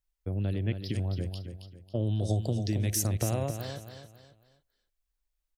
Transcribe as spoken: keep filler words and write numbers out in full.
on a les mecs qui vont avec. On rencontre des mecs sympas.